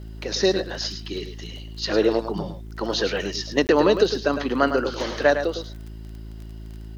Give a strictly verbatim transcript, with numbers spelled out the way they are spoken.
que hacer, así que este, ya veremos cómo, cómo se realiza. En este momento se están firmando los contratos